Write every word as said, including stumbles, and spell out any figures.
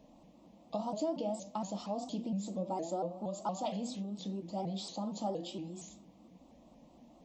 A hotel guest asked a housekeeping supervisor who was outside his room to replenish some toiletries.